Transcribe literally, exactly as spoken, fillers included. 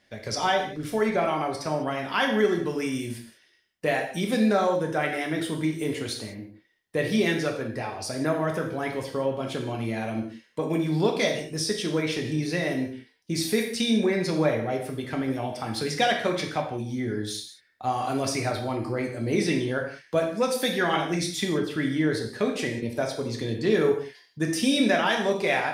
Because I, before you got on, I was telling Ryan, I really believe that even though the dynamics will be interesting, that he ends up in Dallas. I know Arthur Blank will throw a bunch of money at him, but when you look at the situation he's in, he's fifteen wins away, right, from becoming the all-time. So he's got to coach a couple years, uh, unless he has one great, amazing year. But let's figure on at least two or three years of coaching if that's what he's going to do. The team that I look at